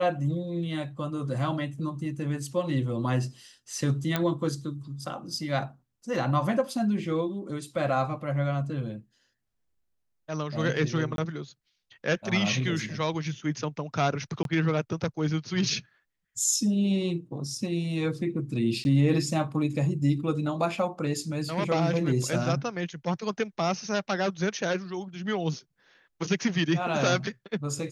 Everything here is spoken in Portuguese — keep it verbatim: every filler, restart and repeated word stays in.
paradinha quando realmente não tinha T V disponível, mas se eu tinha alguma coisa que eu, sabe, assim, ah, sei lá, noventa por cento do jogo eu esperava pra jogar na T V. É, não, o jogo- Era esse jogo é incrível. maravilhoso. É É triste que os maravilhoso, né? jogos de Switch são tão caros, porque eu queria jogar tanta coisa do Switch. Sim, pô, sim, eu fico triste. E eles têm a política ridícula de não baixar o preço mesmo Não que o jogo abaixa, não impo- envelheça, né? exatamente. Não importa quanto tempo passa, você vai pagar duzentos reais no jogo de dois mil e onze. Você que se vire, Cara, sabe? você